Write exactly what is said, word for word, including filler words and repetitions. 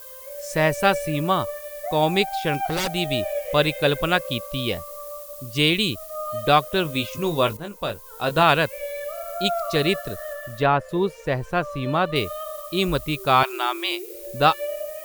सहसा सीमा कामिक श्रृंखला दी बी परिकल्पना कीती ऐ, जेह्‌ड़ी डाक्टर विष्णुवर्धन पर अधारत इक चरित्र जासूस सहसा सीमा दे हिम्मती कारनामें दा